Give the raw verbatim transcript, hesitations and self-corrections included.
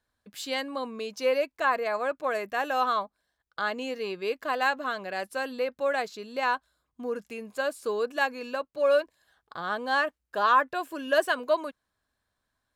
म्हापशेंत मम्मीचेर एक कार्यावळ पळयतालों हांव आनी रेंवेखाला भांगराचो लेपोड आशिल्ल्या मुर्तींचो सोद लागिल्लो पळोवन आंगार कांटो फुल्लो सामको म्हज्या.